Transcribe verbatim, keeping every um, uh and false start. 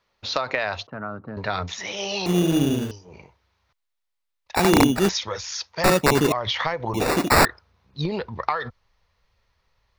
Suck ass ten out of ten times. Dang. I mean, disrespectful to our tribal art. You know, art